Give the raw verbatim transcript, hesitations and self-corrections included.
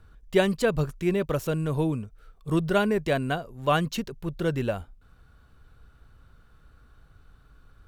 त्यांच्या भक्तीने प्रसन्न होऊन रुद्राने त्यांना वांछित पुत्र दिला.